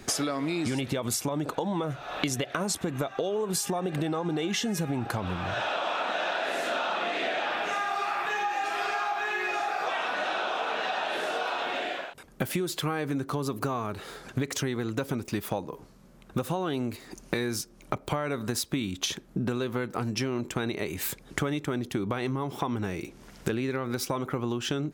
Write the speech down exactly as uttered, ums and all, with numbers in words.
Unity of Islamic Ummah is the aspect that all of Islamic denominations have in common. If you strive in the cause of God, victory will definitely follow. The following is a part of the speech delivered on June twenty-eighth, twenty twenty-two by Imam Khamenei, the leader of the Islamic Revolution